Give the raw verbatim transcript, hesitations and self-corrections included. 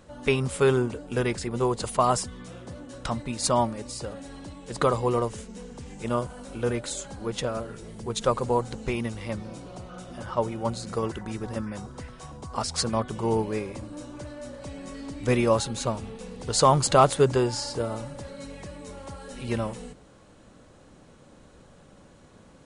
pain-filled lyrics. Even though it's a fast, thumpy song, it's uh, it's got a whole lot of, you know, lyrics which are which talk about the pain in him and how he wants his girl to be with him and asks her not to go away. Very awesome song. The song starts with this, uh, you know,